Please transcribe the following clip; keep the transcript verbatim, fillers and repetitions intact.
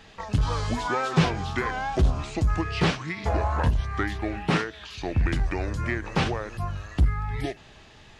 We all on deck, so put your heat up. I stay on deck so me don't get wet. Look.